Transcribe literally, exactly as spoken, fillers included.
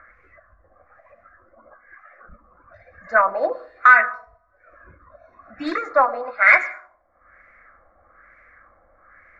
domain arc. This domain has